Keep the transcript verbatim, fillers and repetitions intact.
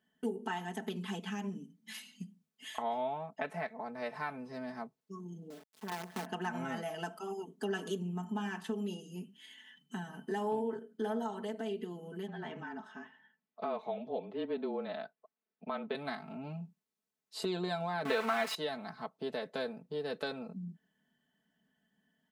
ดูไปก็จะเป็นไททันอ๋อ Attack on Titan ใช่ไหมครับอืมใช่ค่ะกำลังมาแรงแล้วก็กำลังอินมากๆช่วงนี้อ่าแล้วแล้วเราได้ไปดูเรื่องอะไรมาหรอคะเออของผมที่ไปดูเนี่ยมันเป็นหนังชื่อเรื่องว่า The Martian นะครับพี่ไตเติ้ลพี่ไตเติ้ล